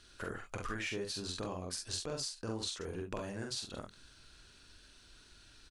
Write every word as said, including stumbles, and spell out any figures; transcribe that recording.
appreciates his dogs is best illustrated by an incident.